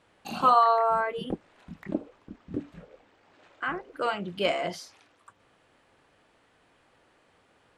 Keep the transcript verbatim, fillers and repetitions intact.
party. I'm going to guess